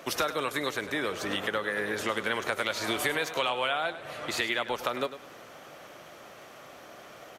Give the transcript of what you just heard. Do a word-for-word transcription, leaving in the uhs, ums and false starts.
Gustar con los cinco sentidos y creo que es lo que tenemos que hacer las instituciones, colaborar y seguir apostando.